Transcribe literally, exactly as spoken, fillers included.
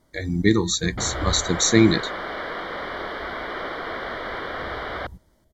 And Middlesex must have seen it.